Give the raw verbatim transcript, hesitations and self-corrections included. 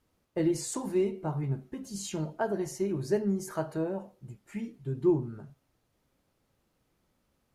Elle est sauvée par une pétition adressée aux administrateurs du Puy-de-Dôme.